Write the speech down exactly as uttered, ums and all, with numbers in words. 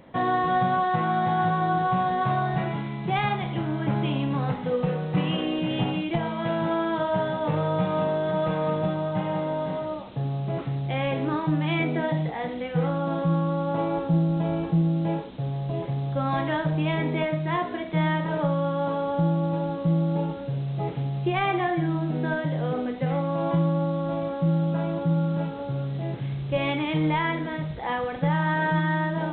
El alma está guardado.